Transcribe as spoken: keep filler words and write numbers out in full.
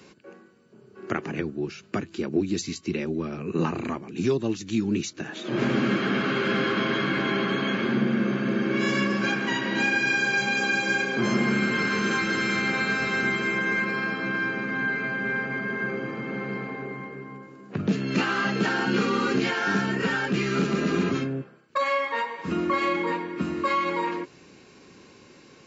Prepareu-vos, perquè avui assistireu a la rebel·lió dels guionistes.